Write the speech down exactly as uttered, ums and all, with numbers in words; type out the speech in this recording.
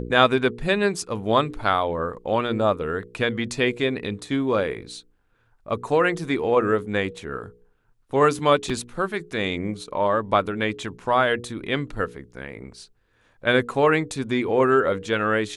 Now, the dependence of one power on another can be taken in two ways, according to the order of nature, forasmuch as perfect things are by their nature prior to imperfect things, and according to the order of generation.